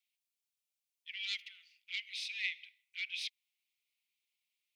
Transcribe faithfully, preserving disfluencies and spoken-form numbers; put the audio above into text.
You know, after I was saved, I just